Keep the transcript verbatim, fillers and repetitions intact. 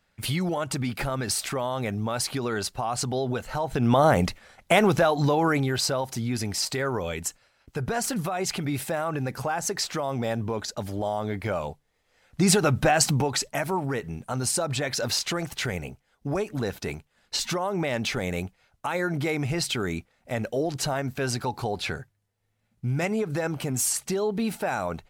If you want to become as strong and muscular as possible with health in mind and without lowering yourself to using steroids, the best advice can be found in the classic strongman books of long ago. These are the best books ever written on the subjects of strength training, weightlifting, strongman training, iron game history, and old-time physical culture. Many of them can still be found